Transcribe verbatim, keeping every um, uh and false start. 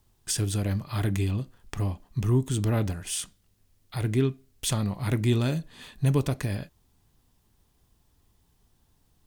se vzorem Argyll pro Brooks Brothers. Argyll psáno Argyle, nebo také